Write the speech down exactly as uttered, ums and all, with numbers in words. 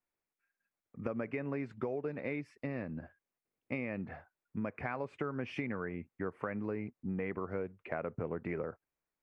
the McGinley's Golden Ace Inn, and McAllister Machinery, your friendly neighborhood Caterpillar dealer.